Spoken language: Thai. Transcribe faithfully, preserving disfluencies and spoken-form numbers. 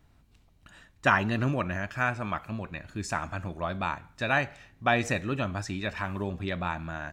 จ่ายเงินทั้งหมดนะฮะค่าสมัครทั้งหมดเนี่ยคือ สามพันหกร้อย บาทจะได้ใบเสร็จลดหย่อนภาษีจากทางโรงพยาบาลมา